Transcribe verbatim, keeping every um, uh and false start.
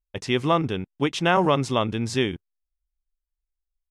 of London, which now runs London Zoo.